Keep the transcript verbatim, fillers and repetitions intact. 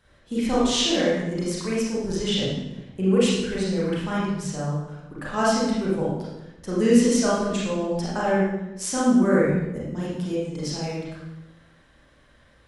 He felt sure that the disgraceful position in which the prisoner would find himself would cause him to revolt, to lose his self-control, to utter some word that might give the desired